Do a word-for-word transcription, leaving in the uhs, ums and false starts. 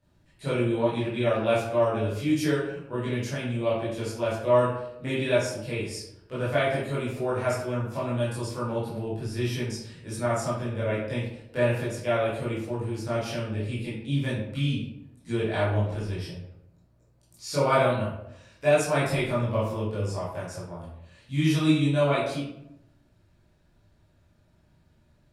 Cody, we want you to be our left guard of the future. We're going to train you up at just left guard. Maybe that's the case. But the fact that Cody Ford has to learn fundamentals for multiple positions is not something that I think benefits a guy like Cody Ford, who's not shown that he can even be good at one position. So I don't know. That's my take on the Buffalo Bills offensive line. Usually, you know, I keep